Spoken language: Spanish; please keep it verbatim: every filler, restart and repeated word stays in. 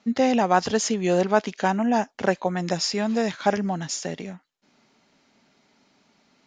el abad recibió del Vaticano la recomendación de dejar el monasterio.